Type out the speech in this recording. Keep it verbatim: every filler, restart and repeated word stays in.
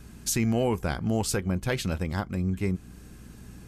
see more of that, more segmentation, I think, happening in